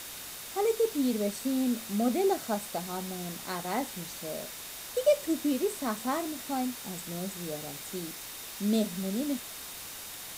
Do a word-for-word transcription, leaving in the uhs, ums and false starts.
حالا که پیر بشیم مدل خواسته هامون عوض میشه. دیگه تو پیری سفر میخوایم از نوع زیارتی، مهمونی میخوایم